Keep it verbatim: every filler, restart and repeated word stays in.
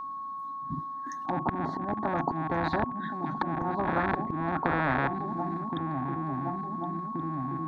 Al començament de la contesa ostentava el rang de tinent coronel.